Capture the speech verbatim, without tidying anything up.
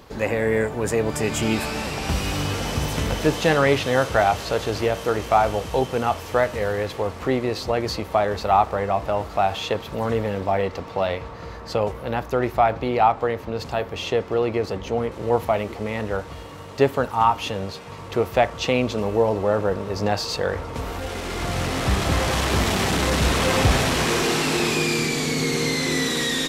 The Harrier was able to achieve. A fifth generation aircraft such as the F thirty-five will open up threat areas where previous legacy fighters that operate off L-class ships weren't even invited to play. So an F thirty-five B operating from this type of ship really gives a joint warfighting commander different options to effect change in the world wherever it is necessary.